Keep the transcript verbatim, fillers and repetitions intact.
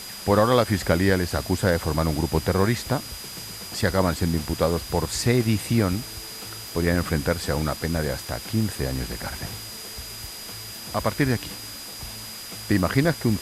Por ahora la Fiscalía les acusa de formar un grupo terrorista. Si acaban siendo imputados por sedición, podrían enfrentarse a una pena de hasta quince años de cárcel. A partir de aquí, ¿te imaginas que un